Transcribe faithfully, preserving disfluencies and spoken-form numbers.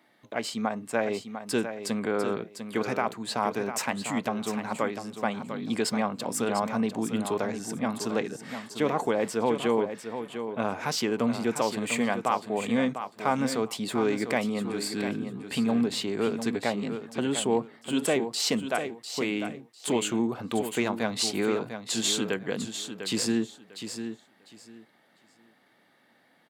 艾希曼在这整个犹太大屠杀的惨剧当中，他到底是扮演一个什么样的角色，然后他内部运作大概是怎么样之类的。结果他回来之后就，呃，他写的东西就造成轩然大波，因为他那时候提出了一个概念，就是平庸的邪恶这个概念。他就是说，就是在现代会做出很多非常非常邪恶之事的人，其实其实其实。